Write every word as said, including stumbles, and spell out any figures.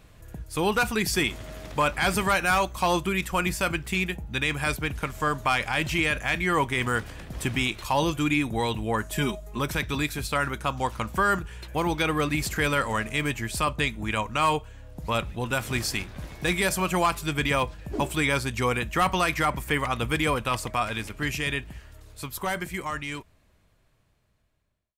So we'll definitely see. But as of right now, Call of Duty twenty seventeen, the name has been confirmed by I G N and Eurogamer to be Call of Duty World War Two. Looks like the leaks are starting to become more confirmed. When we'll get a release trailer or an image or something, we don't know, but we'll definitely see. Thank you guys so much for watching the video. Hopefully you guys enjoyed it. Drop a like, drop a favorite on the video. It does help out. It is appreciated. Subscribe if you are new.